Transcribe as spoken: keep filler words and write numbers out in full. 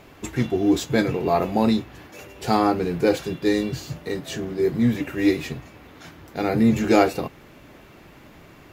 people who are spending a lot of money, time, and investing things into their music creation. And I need you guys to